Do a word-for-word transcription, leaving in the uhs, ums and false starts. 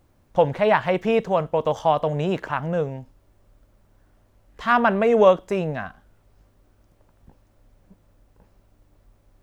ผมแค่อยากให้พี่ทวนโปรโตคอลตรงนี้อีกครั้งหนึ่งถ้ามันไม่เวิร์กจริงอ่ะ